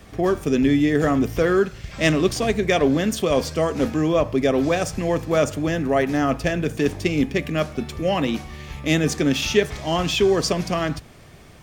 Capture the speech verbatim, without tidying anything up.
Report for the new year here on the third, and it looks like we've got a wind swell starting to brew up. We got a west-northwest wind right now, ten to fifteen, picking up to twenty, and it's going to shift onshore sometime